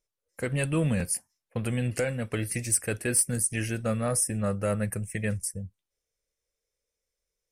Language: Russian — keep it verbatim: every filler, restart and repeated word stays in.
Как мне думается, фундаментальная политическая ответственность лежит на нас и на данной Конференции.